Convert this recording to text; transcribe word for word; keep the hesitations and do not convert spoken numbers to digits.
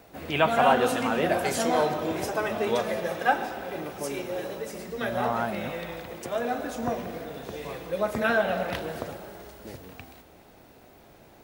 Y los caballos de madera. Eso exactamente igual que el de atrás. Sí, si tú me das, no hay, ¿no? El que va adelante suma uno. Luego al final haremos el resto.